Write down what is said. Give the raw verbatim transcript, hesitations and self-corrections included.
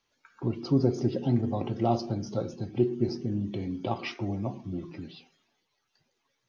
Durch zusätzlich eingebaute Glasfenster ist der Blick bis in den Dachstuhl noch möglich.